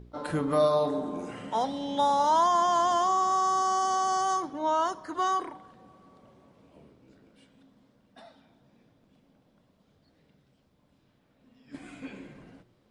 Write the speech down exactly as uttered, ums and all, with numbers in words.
أكبر الله أكبر.